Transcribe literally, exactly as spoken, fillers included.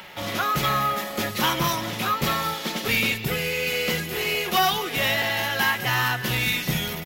Come on, come on, come on, please please me, oh yeah, like I please you.